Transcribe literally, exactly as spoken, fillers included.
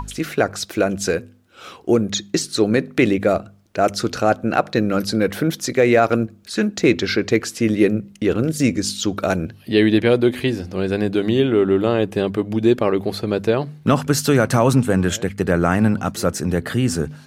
als die Flachspflanze und ist somit billiger. Dazu traten ab den neunzehnhundertfünfziger Jahren synthetische Textilien ihren Siegeszug an. Il y a eu des périodes de crise. Dans les années deux mille, le lin était un peu boudé par le consommateur. Noch bis zur Jahrtausendwende steckte der Leinenabsatz in der Krise.